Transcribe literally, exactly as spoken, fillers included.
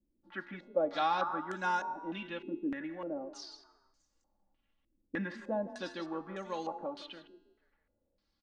masterpiece by God, but you're not any different than anyone else, in the sense that there will be a roller coaster.